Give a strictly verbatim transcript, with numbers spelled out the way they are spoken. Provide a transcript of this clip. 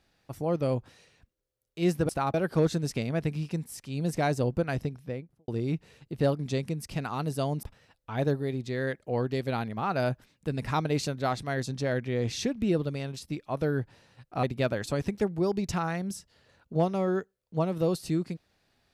floor, though, is the best, better coach in this game. I think he can scheme his guys open. I think, thankfully, if Elgton Jenkins can on his own either Grady Jarrett or David Onyemata, then the combination of Josh Myers and J R J should be able to manage the other uh, together. So I think there will be times one or one of those two can